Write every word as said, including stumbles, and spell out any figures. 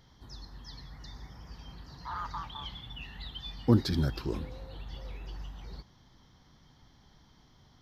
und die Natur.